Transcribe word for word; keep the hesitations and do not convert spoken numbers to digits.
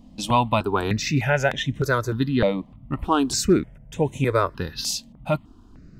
as well, by the way, and she has actually put out a video replying to Swoop, talking about this. Her